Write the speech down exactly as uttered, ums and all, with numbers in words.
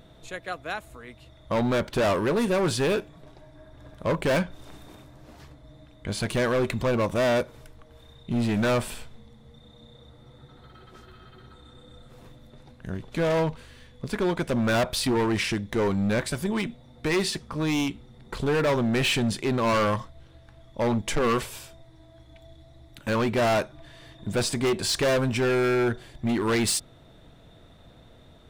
Check out that freak. All mapped out. Really? That was it? Okay. Guess I can't really complain about that. Easy enough. There we go. Let's take a look at the map, see where we should go next. I think we basically cleared all the missions in our own turf. And we got investigate the scavenger, meet race.